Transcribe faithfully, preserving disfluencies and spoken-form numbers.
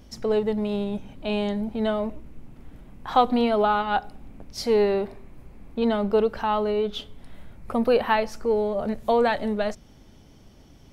He's believed in me and, you know, helped me a lot to, you know, go to college, complete high school, and all that investment.